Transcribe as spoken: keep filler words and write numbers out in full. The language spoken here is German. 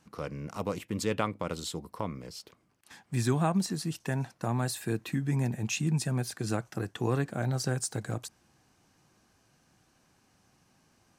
können. Aber ich bin sehr dankbar, dass es so gekommen ist. Wieso haben Sie sich denn damals für Tübingen entschieden? Sie haben jetzt gesagt, Rhetorik einerseits, da gab es